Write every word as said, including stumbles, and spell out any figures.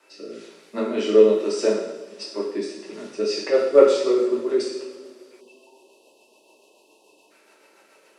на международната сцена и спортистите. Тя се казва това число и футболистите.